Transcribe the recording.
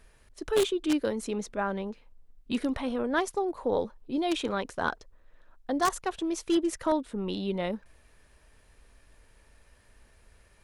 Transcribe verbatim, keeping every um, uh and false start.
Suppose you do go and see Miss Browning. You can pay her a nice long call, you know she likes that, and ask after Miss Phoebe's cold from me, you know.